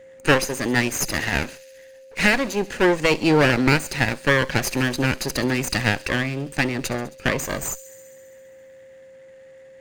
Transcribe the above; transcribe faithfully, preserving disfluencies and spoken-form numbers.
versus a nice-to-have. How did you prove that you were a must-have for your customers, not just a nice-to-have during financial crisis?